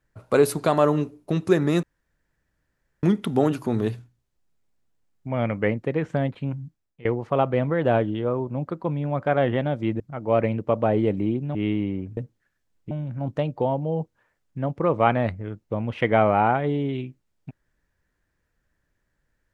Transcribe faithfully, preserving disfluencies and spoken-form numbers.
Parece que o camarão é um complemento muito bom de comer. Mano, bem interessante, hein? Eu vou falar bem a verdade. Eu nunca comi um acarajé na vida. Agora indo pra Bahia ali, não, e não, não tem como não provar, né? Eu- Vamos chegar lá e